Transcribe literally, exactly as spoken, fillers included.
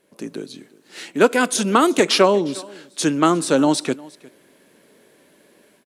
de Dieu. Et là, quand tu demandes quelque chose, tu demandes selon ce que